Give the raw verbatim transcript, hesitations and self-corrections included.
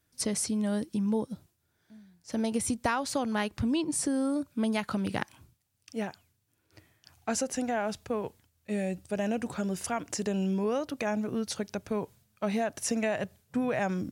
til at sige noget imod. Mm. Så man kan sige, at dagsordenen var ikke på min side, men jeg kom i gang. Ja. Og så tænker jeg også på, øh, hvordan er du kommet frem til den måde, du gerne vil udtrykke dig på? Og her tænker jeg, at du er